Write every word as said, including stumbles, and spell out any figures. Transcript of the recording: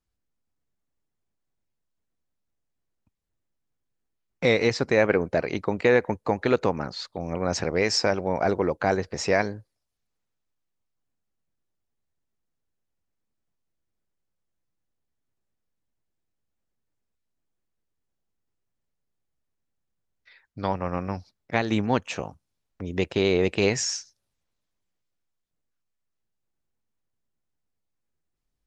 Eh, eso te iba a preguntar. ¿Y con qué, con, con qué lo tomas? ¿Con alguna cerveza, algo, algo local especial? No, no, no, no. Calimocho. ¿Y de qué, de qué es?